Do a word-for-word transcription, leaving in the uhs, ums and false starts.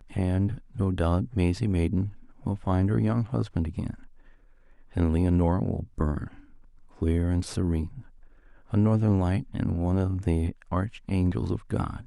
and no doubt Maisie Maiden will find her young husband again, and Leonora will burn, clear and serene, a northern light and one of the archangels of God.